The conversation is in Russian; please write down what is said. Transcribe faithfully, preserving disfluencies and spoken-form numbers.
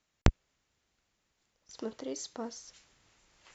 смотреть спас